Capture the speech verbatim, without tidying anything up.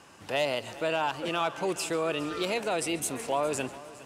bad. But, uh, you know, I pulled through it, and you have those ebbs and flows, and